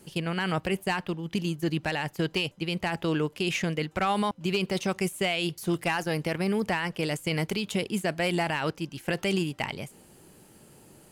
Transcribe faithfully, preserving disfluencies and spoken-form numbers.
che non hanno apprezzato l'utilizzo di Palazzo Te, diventato location del promo Diventa ciò che sei. Sul caso è intervenuta anche la senatrice Isabella Rauti di Fratelli d'Italia.